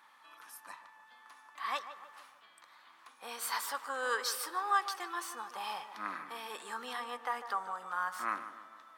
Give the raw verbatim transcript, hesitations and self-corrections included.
ですね。はい、えー、早速質問が来てますので、うんえー、読み上げたいと思います。うん